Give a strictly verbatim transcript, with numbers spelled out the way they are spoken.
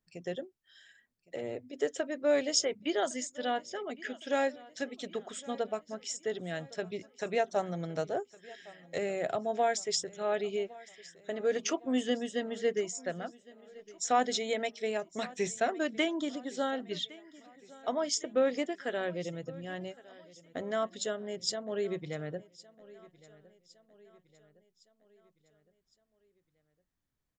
ederim. Eee, bir de tabii, böyle, şey, biraz istirahatli ama kültürel tabii ki dokusuna da bakmak isterim, yani, tabi tabiat anlamında da. Eee, ama varsa, işte, tarihi, hani, böyle, çok müze, müze, müze de istemem. Sadece yemek ve yatmak da istemem. Böyle, dengeli güzel bir ama, işte, bölgede karar veremedim. Yani, hani, ne yapacağım, ne edeceğim orayı bir bilemedim.